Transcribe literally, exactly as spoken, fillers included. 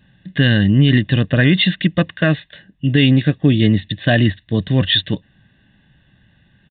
Это не литературоведческий подкаст, да и никакой я не специалист по творчеству